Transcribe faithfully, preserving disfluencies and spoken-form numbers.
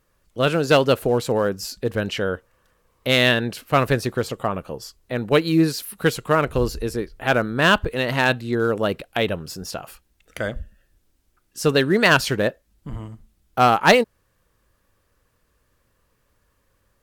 Legend of Zelda Four Swords Adventure and Final Fantasy Crystal Chronicles. And what you use for Crystal Chronicles is it had a map and it had your like items and stuff. Okay. So they remastered it. Mm-hmm. Uh, I